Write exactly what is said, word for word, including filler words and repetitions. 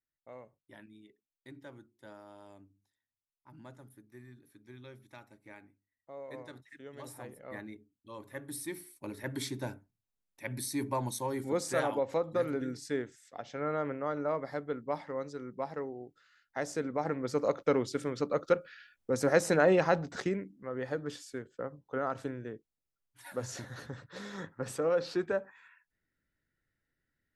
اه. يعني انت بت عامة في الديلي في الديلي لايف بتاعتك يعني، اه. انت اه في بتحب يوم اصلا الحقيقة اه. يعني لو بتحب الصيف ولا بتحب الشتاء؟ تحب الصيف بقى مصايف بص انا وبتاع وحاجات بفضل وكده؟ الصيف عشان انا من النوع اللي هو بحب البحر وانزل البحر، وحاسس ان البحر انبساط اكتر والصيف انبساط اكتر. بس بحس ان اي حد تخين ما بيحبش الصيف، فاهم؟ كلنا عارفين ليه. بس بس هو الشتاء